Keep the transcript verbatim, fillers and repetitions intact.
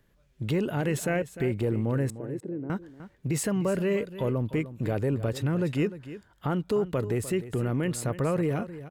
ᱜᱮᱞᱟᱨᱮᱥᱟᱭ ᱯᱮᱜᱮᱞ ᱢᱚᱲᱮ ᱥᱟᱹᱦᱤᱛ ᱨᱮᱱᱟᱜ ᱰᱤᱥᱮᱢᱵᱚᱨ ᱨᱮ ᱚᱞᱤᱢᱯᱤᱠ ᱜᱟᱫᱮᱞ ᱵᱟᱪᱷᱱᱟᱣ ᱞᱟᱹᱜᱤᱫ ᱟᱱᱛᱚ ᱯᱨᱟᱫᱮᱥᱤᱠ ᱴᱩᱨᱱᱟᱢᱮᱱᱴ ᱥᱟᱯᱲᱟᱣ ᱨᱮᱭᱟᱜ